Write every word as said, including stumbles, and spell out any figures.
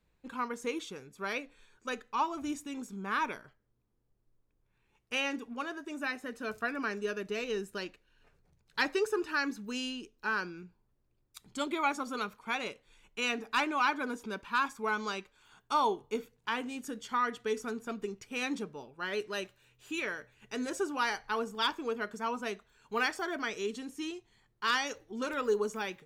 conversations, right? Like, all of these things matter. And one of the things that I said to a friend of mine the other day is, like, I think sometimes we um, don't give ourselves enough credit. And I know I've done this in the past where I'm like, oh, if I need to charge based on something tangible, right? Like, here. And this is why I was laughing with her, because I was like, when I started my agency, I literally was like,